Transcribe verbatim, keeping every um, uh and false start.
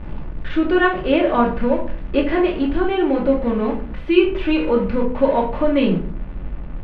সুতরাং এর অর্থ এখানে ইথনের মতো কোনো সি থ্রি অধ্যক্ষ অক্ষ নেই।